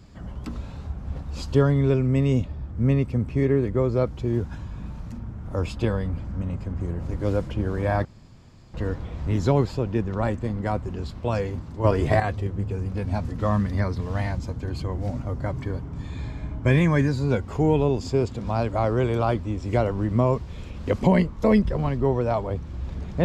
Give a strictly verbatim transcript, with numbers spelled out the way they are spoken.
steering little mini mini computer that goes up to, or steering mini computer that goes up to your reactor. He's also did the right thing, got the display. Well, he had to because he didn't have the Garmin. He has the Lowrance up there, so it won't hook up to it. But anyway, this is a cool little system. I, I really like these. You got a remote. You point, think, I want to go over that way.